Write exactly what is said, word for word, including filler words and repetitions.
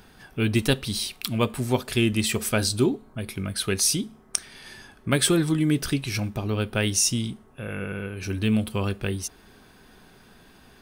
euh, des tapis. On va pouvoir créer des surfaces d'eau avec le Maxwell C. Maxwell volumétrique, j'en parlerai pas ici, euh, je le démontrerai pas ici.